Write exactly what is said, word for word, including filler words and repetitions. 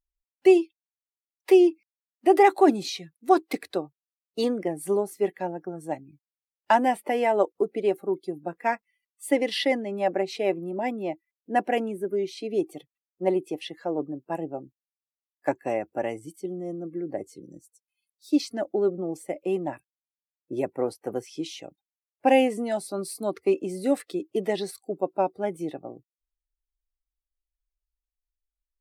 Ты, ты, да драконище, вот ты кто! Инга зло сверкала глазами. Она стояла, уперев руки в бока, совершенно не обращая внимания на пронизывающий ветер, налетевший холодным порывом. Какая поразительная наблюдательность! Хищно улыбнулся Эйнар. Я просто восхищен. Произнес он с ноткой издевки и даже скупо поаплодировал.